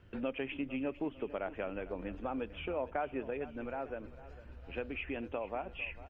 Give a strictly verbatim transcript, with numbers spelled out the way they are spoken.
Jednocześnie Dzień Odpustu Parafialnego, więc mamy trzy okazje za jednym razem, żeby świętować.